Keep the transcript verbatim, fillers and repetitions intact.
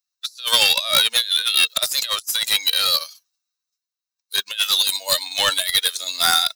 several. Uh, I mean, I think I was thinking, uh, admittedly, more more negative than that.